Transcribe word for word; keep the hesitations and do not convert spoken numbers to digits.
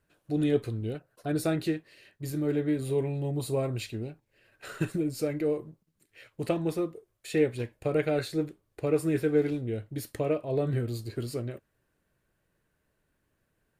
Bunu yapın diyor. Hani sanki bizim öyle bir zorunluluğumuz varmış gibi. Sanki o utanmasa şey yapacak. Para karşılığı parası neyse verelim diyor. Biz para alamıyoruz diyoruz hani.